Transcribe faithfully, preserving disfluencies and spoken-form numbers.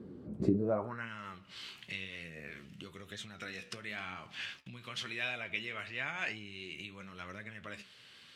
Sin duda alguna, eh, yo creo que es una trayectoria muy consolidada la que llevas ya y, y bueno, la verdad que me parece